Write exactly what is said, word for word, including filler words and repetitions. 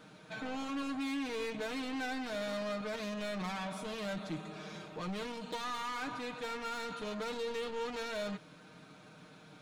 يحول به بيننا وبين معصيتك ومن طاعتك ما تبلغنا